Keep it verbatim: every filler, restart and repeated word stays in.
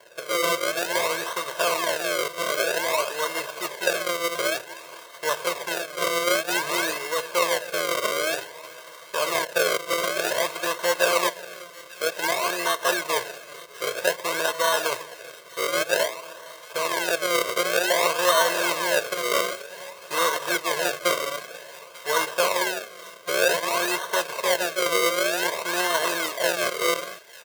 فباب الله سبحانه والاستسلام له وحسن به والشرف له ومن كان العبد كذلك فاطمأن قلبه فسكن باله. ولذا كان النبي صلى الله عليه وسلم يعجبه الذكر والفعل ما يستبشر به من مسموع أو